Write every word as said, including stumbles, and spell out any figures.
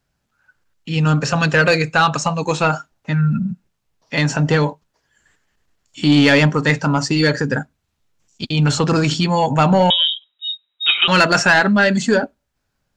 y nos empezamos a enterar de que estaban pasando cosas en, en Santiago y habían protestas masivas, etcétera. Y nosotros dijimos, vamos, vamos a la plaza de armas de mi ciudad